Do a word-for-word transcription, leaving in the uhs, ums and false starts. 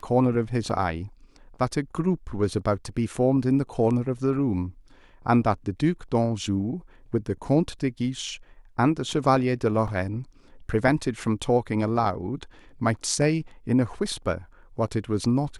corner of his eye, that a group was about to be formed in the corner of the room, and that the Duc d'Anjou, with the Comte de Guiche and the Chevalier de Lorraine, prevented from talking aloud, might say in a whisper what it was not